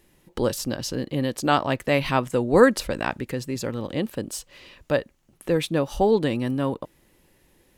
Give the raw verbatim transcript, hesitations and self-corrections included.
hopelessness. And, and it's not like they have the words for that because these are little infants, but there's no holding and no